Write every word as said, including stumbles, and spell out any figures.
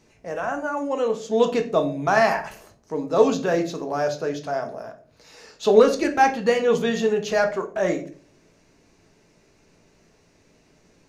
And I now want us to look at the math from those dates of the last days timeline. So let's get back to Daniel's vision in chapter eight.